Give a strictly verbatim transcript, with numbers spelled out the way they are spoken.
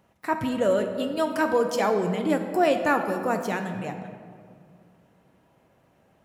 较疲劳、营养较无条纹的，你着过斗过我食两粒。